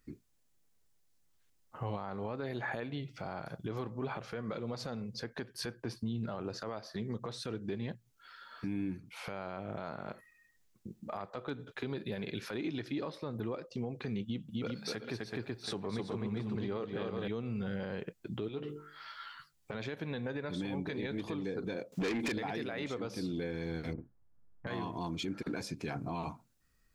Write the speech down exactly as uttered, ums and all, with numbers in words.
هو على الوضع الحالي فليفربول حرفيا بقاله مثلا سكة ست سنين أو ولا سبع سنين مكسر الدنيا. امم فأعتقد قيمة يعني الفريق اللي فيه أصلا دلوقتي ممكن يجيب يجيب سكة سكة سبعمية ثمانمية مليار مليون آه، دولار. فأنا شايف إن النادي نفسه تمام. ممكن قيمة يدخل ال... في ده ده قيمة قيمة اللعيبة مش اللعيبة قيمة بس. ال... اه أيوه اه مش قيمة الاسيت يعني اه